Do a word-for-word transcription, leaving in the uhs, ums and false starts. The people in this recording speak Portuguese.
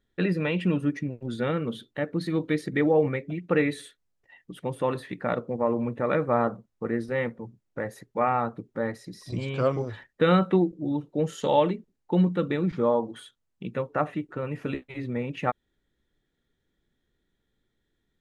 Felizmente, nos últimos anos, é possível perceber o aumento de preço. Os consoles ficaram com um valor muito elevado. Por exemplo, P S quatro, Eles P S cinco, ficaram. tanto o console como também os jogos. Então, está ficando, infelizmente,